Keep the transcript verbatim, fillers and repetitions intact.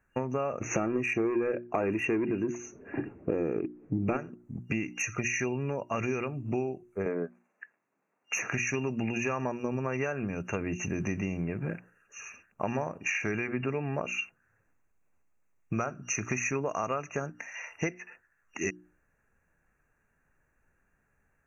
Onu da seninle şöyle ayrışabiliriz. Ee, ben bir çıkış yolunu arıyorum. Bu e, çıkış yolu bulacağım anlamına gelmiyor tabii ki de dediğin gibi. Ama şöyle bir durum var. Ben çıkış yolu ararken hep e,